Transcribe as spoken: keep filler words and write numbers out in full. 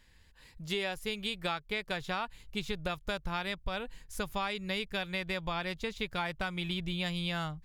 जे असें गी गाह्कै कशा किश दफतर थाह्‌रें पर सफाई नेईं करने दे बारे च शिकायतां मिली दियां हियां।